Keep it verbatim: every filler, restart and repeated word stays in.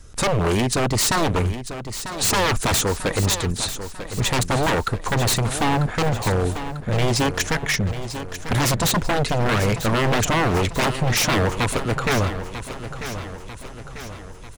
Tongue weeds are disabled, soil thistle for instance, which has the look of promising firm handhold and easy extraction, but has a disappointing rate of almost always breaking short off at the collar.